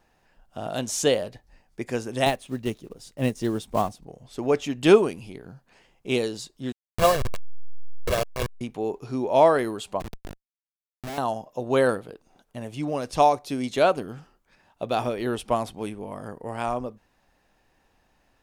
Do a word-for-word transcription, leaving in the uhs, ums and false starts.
uh, unsaid, because that's ridiculous and it's irresponsible. So what you're doing here is you're telling people who are irresponsible now aware of it. And if you want to talk to each other about how irresponsible you are, or how I'm a